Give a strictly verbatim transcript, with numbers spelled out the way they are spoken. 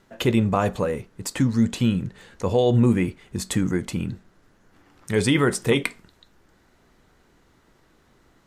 kidding byplay. It's too routine. The whole movie is too routine. There's Evert's take.